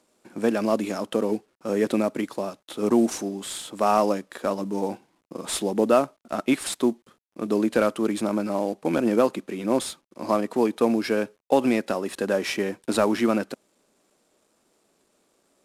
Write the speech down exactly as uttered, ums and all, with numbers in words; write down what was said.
veľa mladých autorov. Je to napríklad Rufus, Válek alebo Sloboda a ich vstup do literatúry znamenal pomerne veľký prínos, hlavne kvôli tomu, že odmietali vtedajšie zaužívané